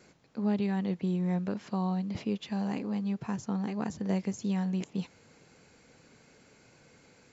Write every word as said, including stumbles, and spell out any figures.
what do you want to be remembered for in the future like when you pass on like what's the legacy you want to leave behind